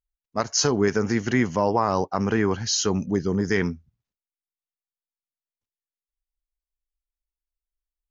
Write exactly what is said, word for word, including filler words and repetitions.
Mae'r tywydd yn ddifrifol wael am ryw rheswm wyddwn i ddim.